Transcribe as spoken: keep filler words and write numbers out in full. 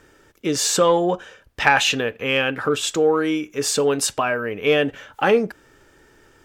is so passionate and her story is so inspiring. And I